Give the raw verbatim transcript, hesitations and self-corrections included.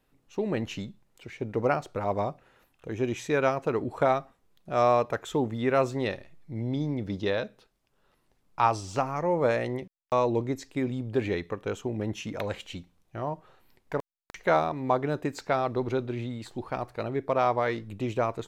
jsou menší, což je dobrá zpráva, takže když si je dáte do ucha, tak jsou výrazně míň vidět a zároveň logicky líp držej, protože jsou menší a lehčí. Jo? Krabička magnetická dobře drží, sluchátka nevypadávají, když dáte